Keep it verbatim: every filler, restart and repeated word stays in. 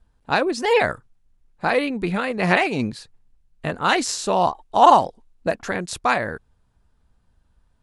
I was there, hiding behind the hangings, and I saw all that transpired.